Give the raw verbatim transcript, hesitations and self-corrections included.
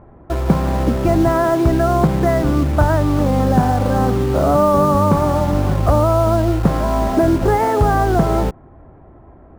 Que nadie nos empañe la razón.